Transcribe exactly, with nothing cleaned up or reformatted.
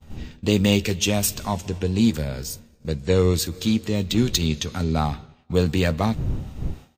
They make a jest of the believers, but those who keep their duty to Allah will be above